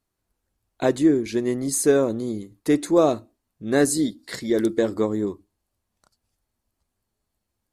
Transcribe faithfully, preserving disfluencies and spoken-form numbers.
Adieu, je n'ai ni sœur, ni… Tais-toi, nazi! cria le père Goriot.